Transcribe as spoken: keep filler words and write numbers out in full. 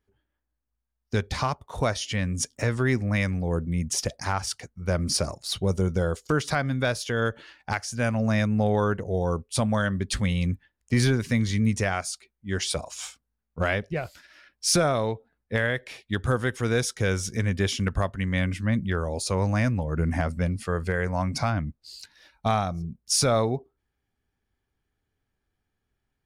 the top questions every landlord needs to ask themselves, whether they're a first-time investor, accidental landlord, or somewhere in between. These are the things you need to ask yourself, right? Yeah. So, Eric, you're perfect for this because in addition to property management, you're also a landlord and have been for a very long time. Um, so